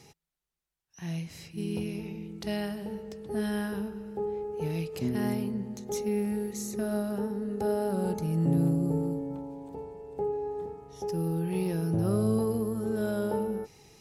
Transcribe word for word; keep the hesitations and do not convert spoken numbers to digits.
I fear that now you're kind to somebody new. Story of no love.